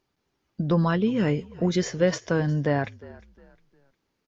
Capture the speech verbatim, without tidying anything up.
Dum aliaj uzis vestojn der.